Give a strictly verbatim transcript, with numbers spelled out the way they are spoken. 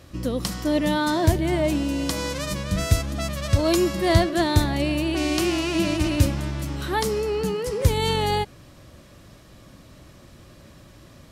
تخطر علي وانت بعيد.